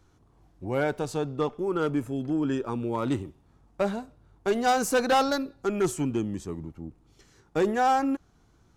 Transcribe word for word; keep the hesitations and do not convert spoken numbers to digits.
ويتصدقون بفضول أموالهم أها أنيان سجدالن الناس دم يسجدوا أنيان